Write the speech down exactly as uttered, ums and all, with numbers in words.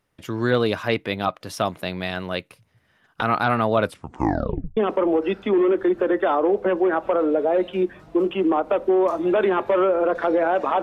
it's really hyping up to something, man. Like, I don't I don't know what it's. यहाँ पर मौजूद थी, उन्होंने कई तरह के आरोप है वो यहाँ पर लगाए कि उनकी माता को अंदर यहाँ पर रखा गया है, बाहर